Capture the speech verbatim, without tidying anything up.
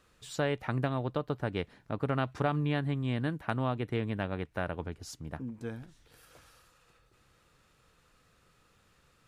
수사에 당당하고 떳떳하게 그러나 불합리한 행위에는 단호하게 대응해 나가겠다라고 밝혔습니다. 네.